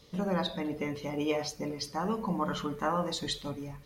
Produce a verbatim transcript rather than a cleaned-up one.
dentro de las penitenciarías del estado como resultado de su historia.